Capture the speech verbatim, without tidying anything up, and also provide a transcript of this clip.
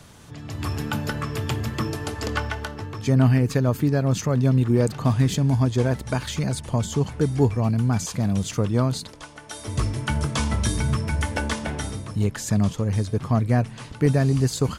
جناح ائتلافی در استرالیا میگوید کاهش مهاجرت بخشی از پاسخ به بحران مسکن استرالیا است. یک سناتور حزب کارگر به دلیل سخن